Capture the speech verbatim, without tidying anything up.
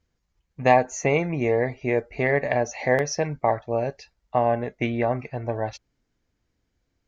That same year he appeared as Harrison Bartlett on "The Young and the Restless".